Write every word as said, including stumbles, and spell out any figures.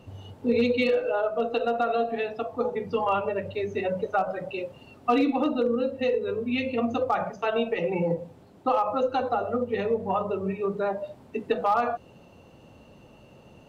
तो ये कि बस अल्लाह ताला जो है सबको हिफ्ज़ो मान में रखे, सेहत के साथ रखे। और ये बहुत ज़रूरत है ज़रूरी है कि हम सब पाकिस्तानी पहने हैं, तो आपस का ताल्लुक जो है वो बहुत ज़रूरी होता है। इत्तेफाक